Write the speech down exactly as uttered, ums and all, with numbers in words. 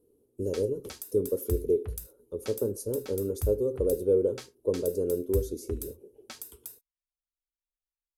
La dona té un perfil grec, em fa pensar en una estàtua que vaig veure quan vaig anar amb tu a Sicília.